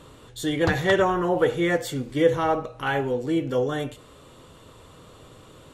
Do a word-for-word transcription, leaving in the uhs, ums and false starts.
So you're going to head on over here to GitHub. I will leave the link.